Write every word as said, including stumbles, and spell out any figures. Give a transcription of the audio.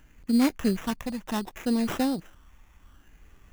In that case, I could have judged for myself.